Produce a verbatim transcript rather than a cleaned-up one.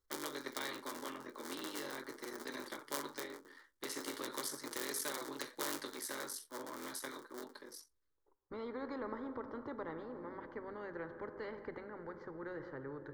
uno que te paguen con bonos de comida, que te den el transporte, ese tipo de cosas. ¿Te interesa algún descuento quizás o no es algo que busques? Mira, yo creo que lo más importante para mí, más que bono de transporte, es que tengan buen seguro de salud.